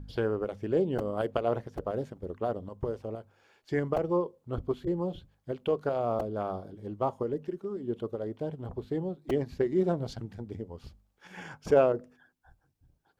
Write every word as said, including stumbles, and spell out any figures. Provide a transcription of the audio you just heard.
sé, brasileño, hay palabras que se parecen, pero claro, no puedes hablar. Sin embargo, nos pusimos, él toca la- el bajo eléctrico y yo toco la guitarra, nos pusimos y enseguida nos entendimos. O sea,